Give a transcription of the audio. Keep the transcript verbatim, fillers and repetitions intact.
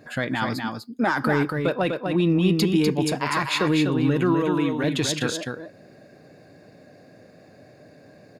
right now, right is, now is not great, not great but, like, but like we need, we need to be able to, to actually, actually literally, literally register, register it.